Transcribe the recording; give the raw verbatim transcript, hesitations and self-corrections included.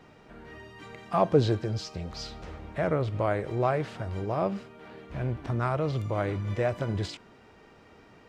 opposite instincts. Eros by life and love, and Thanatos by death and destruction.